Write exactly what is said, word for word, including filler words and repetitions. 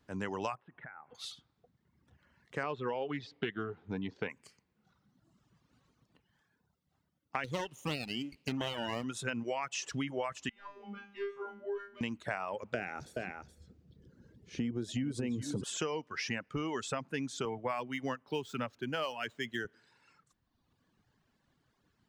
and there were lots of cows. Cows are always bigger than you think. I held Franny in my arms and watched, we watched a young woman give her award-winning cow a bath. bath. She was using, was using some soap or shampoo or something, so while we weren't close enough to know, I figure